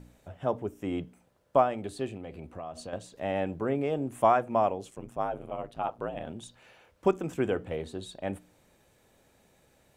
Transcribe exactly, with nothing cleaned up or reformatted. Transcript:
help with the buying decision-making process and bring in five models from five of our top brands, put them through their paces, and